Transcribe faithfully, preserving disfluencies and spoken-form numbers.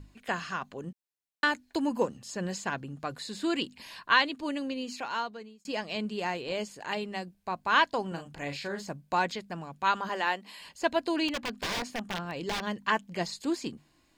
kahapon at tumugon sa nasabing pagsusuri. Ani po ng Ministro Albanese, ang N D I S ay nagpapatong ng pressure sa budget ng mga pamahalaan sa patuloy na pagtaas ng pangangailangan at gastusin